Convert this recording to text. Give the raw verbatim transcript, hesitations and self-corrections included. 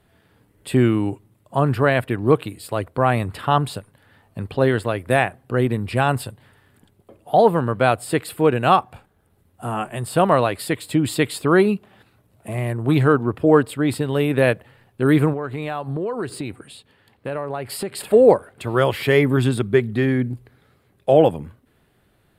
to undrafted rookies like Brian Thompson and players like that, Braden Johnson. All of them are about six foot and up, uh, and some are like six two, six three. And we heard reports recently that they're even working out more receivers that are like six four. Terrell Shavers is a big dude. All of them.